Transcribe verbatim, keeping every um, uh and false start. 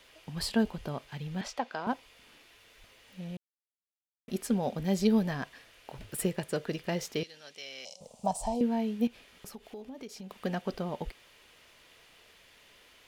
面白いことありましたか？えー、いつも同じような生活を繰り返しているので、まあ、幸いねそこまで深刻なことは起き